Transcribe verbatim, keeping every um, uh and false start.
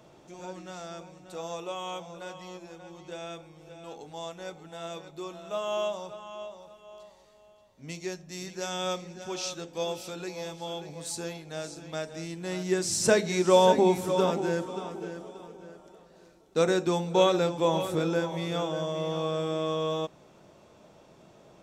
جونم تالام ندیده بودم. نعمان ابن عبدالله میگه دیدم پشت قافله امام حسین از مدینه یه سگی راه افتاده داره دنبال قافله میاد.